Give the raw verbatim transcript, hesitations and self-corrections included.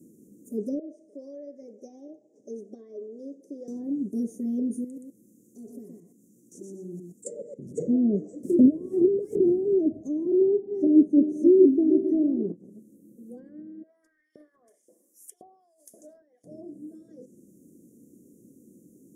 Today's quote of the day is by Mikion, Bush Ranger. Okay. Um, oh. Rather fail with honor than succeed by fraud. Wow. So good. Oh my